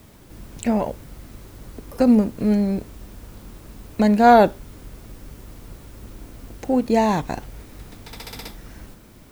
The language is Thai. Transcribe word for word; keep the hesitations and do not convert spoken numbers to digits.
ก็ก็มันมันก็พูดยากอะ